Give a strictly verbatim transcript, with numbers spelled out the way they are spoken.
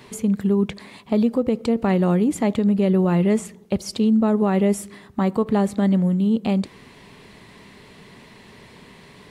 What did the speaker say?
These include Helicobacter pylori, cytomegalovirus, Epstein-Barr virus, Mycoplasma pneumoniae, and